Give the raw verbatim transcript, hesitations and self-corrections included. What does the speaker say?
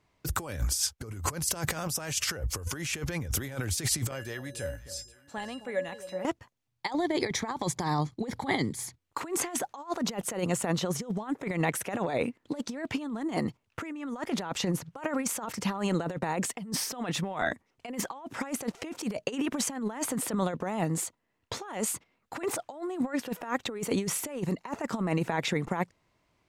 With Quince. Go to quince.com slash trip for free shipping and three sixty-five day returns. Planning for your next trip? Elevate your travel style with Quince. Quince has all the jet-setting essentials you'll want for your next getaway, like European linen, premium luggage options, buttery soft Italian leather bags, and so much more. And is all priced at fifty to eighty percent less than similar brands. Plus, Quince only works with factories that use safe and ethical manufacturing practices.